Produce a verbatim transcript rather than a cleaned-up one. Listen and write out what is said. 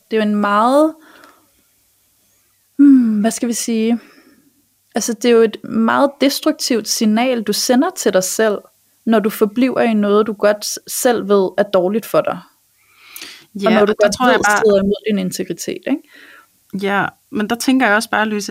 det er jo en meget, hmm, hvad skal vi sige, altså det er jo et meget destruktivt signal, du sender til dig selv, når du forbliver i noget, du godt selv ved er dårligt for dig. Ja, og når du godt tror ved, jeg bare strider imod din integritet, ikke? Ja, men der tænker jeg også bare, Louise,